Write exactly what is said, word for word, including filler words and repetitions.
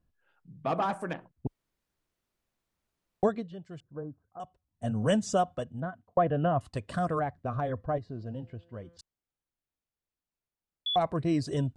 Bye-bye for now. Mortgage interest rates up and rents up, but not quite enough to counteract the higher prices and interest rates. Properties in